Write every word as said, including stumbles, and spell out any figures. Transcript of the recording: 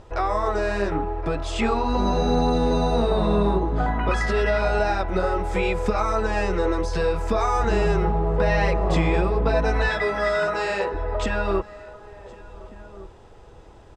all in, but you busted all up, now I'm free falling, and I'm still falling back to you, but I never wanted to.